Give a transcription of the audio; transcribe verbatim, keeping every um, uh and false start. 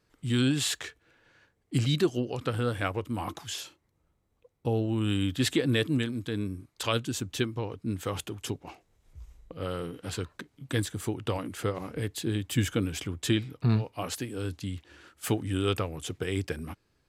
jødisk eliteroer, der hedder Herbert Marcus. Og øh, det sker natten mellem den tredivte september og den første oktober. Øh, altså ganske få døgn før, at øh, tyskerne slog til mm. og arresterede de få jøder, der var tilbage i Danmark.